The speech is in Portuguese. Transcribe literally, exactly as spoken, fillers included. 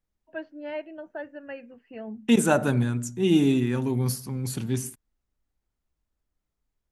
poupas dinheiro e não sais a meio do filme. Exatamente. E alugam-se um serviço